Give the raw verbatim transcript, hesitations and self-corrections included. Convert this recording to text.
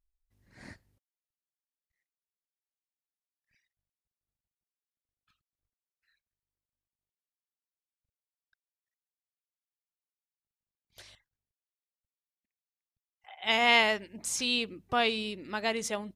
Eh, sì, poi magari se è un